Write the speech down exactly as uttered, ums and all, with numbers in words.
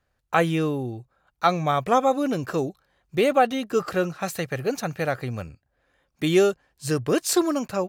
आइऔ! आं माब्लाबाबो नोंखौ बेबादि गोख्रों हास्थायफेरगोन सानफेराखैमोन। बेयो जोबोद सोमोनांथाव!